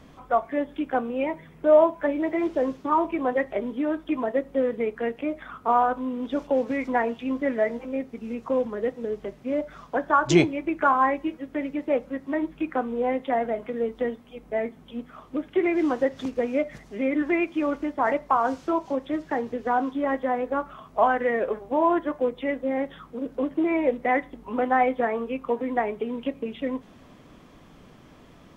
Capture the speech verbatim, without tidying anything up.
Doctors की कमी है, तो कहीं ना कहीं संस्थाओं की मदद, एनजीओ की मदद लेकर के जो कोविड नाइन्टीन से लड़ने में दिल्ली को मदद मिल सकती है। और साथ ही ये भी कहा है कि जिस तरीके से इक्विपमेंट्स की कमी है, चाहे वेंटिलेटर्स की, बेड्स की, उसके लिए भी मदद की गई है। रेलवे की ओर से साढ़े पाँच सौ कोचेज का इंतजाम किया जाएगा और वो जो कोचेज हैं उसमें बेड्स बनाए जाएंगे कोविड नाइन्टीन के पेशेंट्स